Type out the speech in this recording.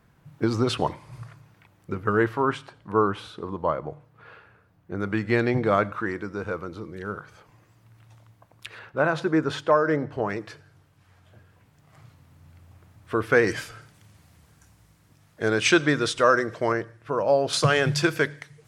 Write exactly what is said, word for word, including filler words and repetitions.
is this one, the very first verse of the Bible. In the beginning, God created the heavens and the earth. That has to be the starting point for faith. And it should be the starting point for all scientific